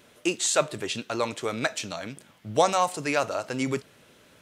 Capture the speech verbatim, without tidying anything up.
each subdivision along to a metronome, one after the other, then you would